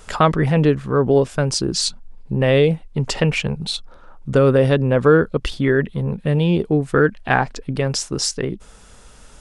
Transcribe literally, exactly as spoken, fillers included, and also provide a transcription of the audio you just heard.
comprehended verbal offenses, nay, intentions, though they had never appeared in any overt act against the state.